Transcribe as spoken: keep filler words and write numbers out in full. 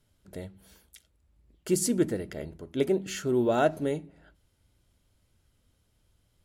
ہیں کسی بھی طرح کا انپٹ، لیکن شروعات میں